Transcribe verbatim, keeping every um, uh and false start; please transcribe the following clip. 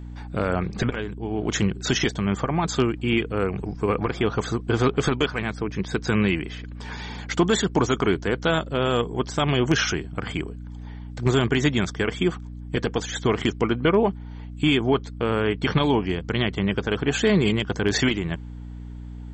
собирали очень существенную информацию, и в архивах эф эс бэ хранятся очень ценные вещи. Что до сих пор закрыто, это вот самые высшие архивы. Так называемый президентский архив, это по существу архив Политбюро, и вот технология принятия некоторых решений, некоторые сведения,